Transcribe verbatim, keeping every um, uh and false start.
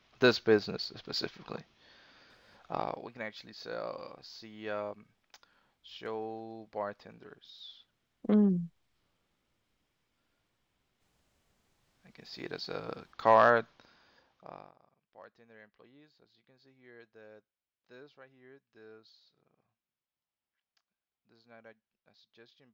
this business specifically. Uh, we can actually sell, see um, show bartenders. Mm. I can see it as a card. Uh, bartender employees, as you can see here, that this right here, this uh, this is not a, a suggestion